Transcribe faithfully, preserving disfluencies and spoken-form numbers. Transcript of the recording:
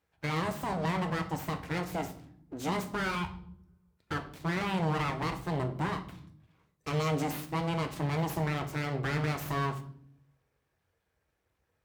I also learned about the subconscious just by applying what I read from the book, and then just spending a tremendous amount of time by myself,